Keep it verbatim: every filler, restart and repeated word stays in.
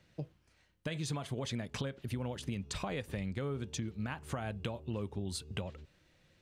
Thank you so much for watching that clip. If you want to watch the entire thing, go over to matt fradd dot locals dot